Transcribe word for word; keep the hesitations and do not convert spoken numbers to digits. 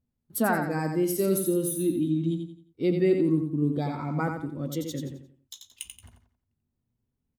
Taa ga-adị Celsius iri ebe urukpuru ga-agbatu ọchịchịrị.